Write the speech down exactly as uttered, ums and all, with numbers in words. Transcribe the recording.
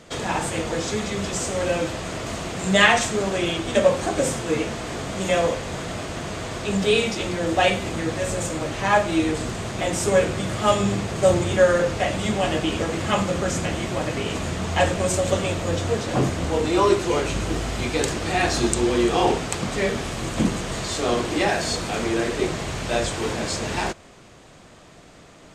passing, or should you just sort of naturally, you know, but purposefully, you know, engage in your life and your business and what have you, and sort of become the leader that you want to be, or become the person that you want to be, as opposed to looking for a torch? Well, the only torch you get to pass is the one you own. True. So, yes, I mean, I think that's what has to happen.